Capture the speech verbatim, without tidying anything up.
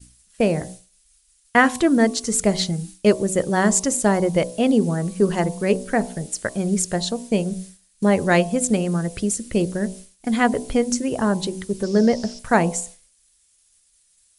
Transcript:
Fair. After much discussion, it was at last decided that anyone who had a great preference for any special thing might write his name on a piece of paper and have it pinned to the object with the limit of price